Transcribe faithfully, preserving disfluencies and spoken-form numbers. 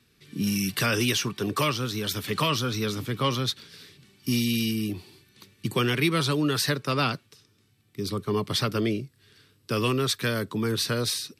i cada dia surten coses, i has de fer coses, i has de fer coses, i, i quan arribes a una certa edat, que és el que m'ha passat a mi, t'adones que comences